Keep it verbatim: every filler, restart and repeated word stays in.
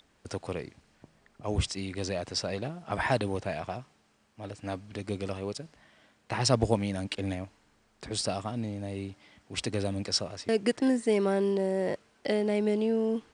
ተኮረይ አውሽጢ ገዛያ ተሳኢላ አብ ሓደ ቦታ ያኻ ማለት ናብ ደገ ገለ ኸይወፀት ተሓሳብ ኾሚና አንቀልናዮ ትሕስታ አኻ ናይ ውሽጢ ገዛ መንቀሳቀሲ ግጥም ዜማን ናይ መንዩ